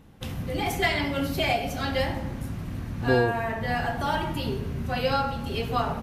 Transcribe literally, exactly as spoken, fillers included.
The next slide I'm going to share is on the uh, the authority for your B T A form.